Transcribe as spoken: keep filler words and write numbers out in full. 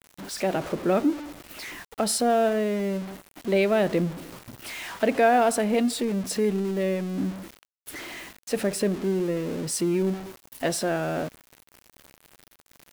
skal der på blokken, og så øh, laver jeg dem. Og det gør jeg også af hensyn til, øh, til for eksempel øh, S E O. Altså,